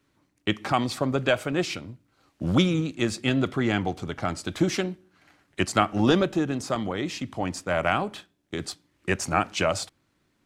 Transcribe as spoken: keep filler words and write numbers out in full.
It comes from the definition. We is in the preamble to the Constitution. It's not limited in some way. She points that out. It's, it's not just